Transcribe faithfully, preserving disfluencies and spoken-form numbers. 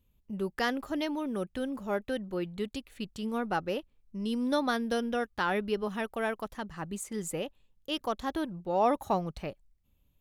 দোকানখনে মোৰ নতুন ঘৰটোত বৈদ্যুতিক ফিটিঙৰ বাবে নিম্ন মানদণ্ডৰ তাঁৰ ব্যৱহাৰ কৰাৰ কথা ভাবিছিল যে এই কথাটোত বৰ খং উঠে।